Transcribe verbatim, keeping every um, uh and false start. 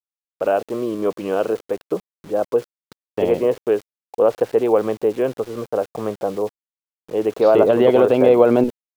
para darte mi, mi opinión al respecto. Ya pues, sí. que tienes pues cosas que hacer igualmente yo, entonces me estarás comentando eh, de qué va sí, la el día que lo tenga igualmente